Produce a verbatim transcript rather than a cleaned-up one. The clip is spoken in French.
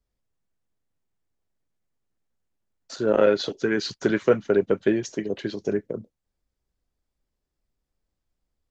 Sur, euh, sur, télé, sur téléphone, fallait pas payer, c'était gratuit sur téléphone.